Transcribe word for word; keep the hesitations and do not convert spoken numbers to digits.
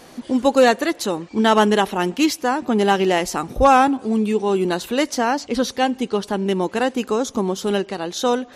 Un poco de atrecho, una bandera franquista con el águila de San Juan, un yugo y unas flechas, esos cánticos tan democráticos como son el Cara al Sol,